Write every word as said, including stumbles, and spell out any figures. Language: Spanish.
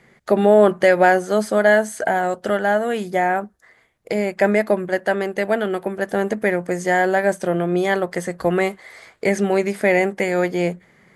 Como te vas dos horas a otro lado y ya eh, cambia completamente, bueno, no completamente, pero pues ya la gastronomía, lo que se come es muy diferente. Oye,